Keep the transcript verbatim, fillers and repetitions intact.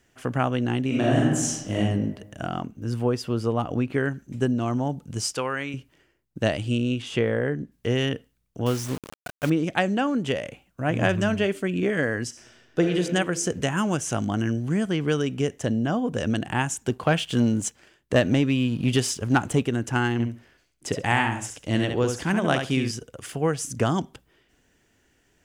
for probably ninety minutes, and um, his voice was a lot weaker than normal. The story that he shared, it was, I mean, I've known Jay, right? Mm-hmm. I've known Jay for years, but you just never sit down with someone and really, really get to know them and ask the questions that maybe you just have not taken the time to, to ask. And, and it was kind of like he was Forrest Gump.